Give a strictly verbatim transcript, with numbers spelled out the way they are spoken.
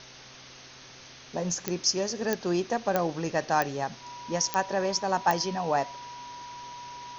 La inscripció és gratuïta però obligatòria i es fa a través de la pàgina web.